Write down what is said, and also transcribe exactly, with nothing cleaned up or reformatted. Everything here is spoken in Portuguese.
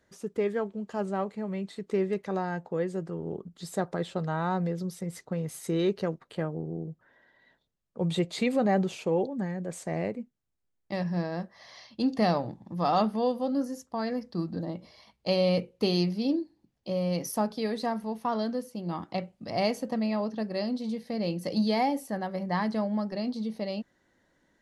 Se teve algum casal que realmente teve aquela coisa do, de se apaixonar mesmo sem se conhecer, que é o, que é o objetivo, né, do show, né, da série. Aham. Então, vou, vou, vou nos spoiler tudo, né? É, teve, é, só que eu já vou falando assim, ó. É, essa também é outra grande diferença. E essa, na verdade, é uma grande diferença